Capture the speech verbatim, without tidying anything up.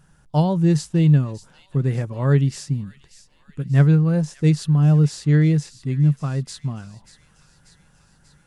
All this they know, for they have already seen it. But nevertheless they smile a serious, dignified smile.